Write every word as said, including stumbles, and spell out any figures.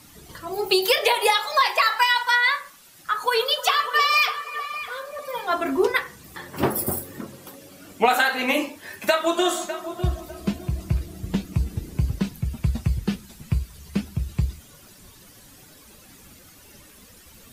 Kamu pikir jadi aku nggak capek apa? Aku ini capek. Kamu tuh yang nggak berguna. Mulai saat ini kita putus. Kita putus.